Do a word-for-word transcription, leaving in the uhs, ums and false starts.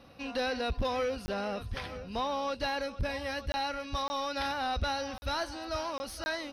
دل پرزخم، ما در پی درمان ابوالفضل حسین